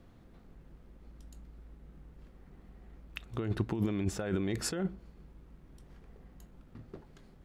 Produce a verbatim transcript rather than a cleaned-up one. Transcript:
I'm going to put them inside the mixer.